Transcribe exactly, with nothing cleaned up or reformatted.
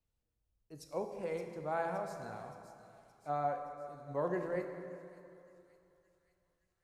It's okay to buy a house now. Uh, mortgage rate